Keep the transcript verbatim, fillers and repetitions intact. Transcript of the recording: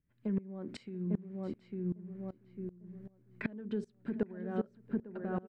and we want to, and we want to, and we want to kind of just put the word out, put the word out